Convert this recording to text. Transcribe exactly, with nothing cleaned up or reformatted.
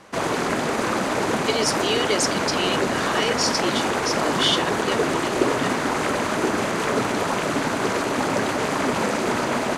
It is viewed as containing the highest teachings of Shakyamuni Buddha.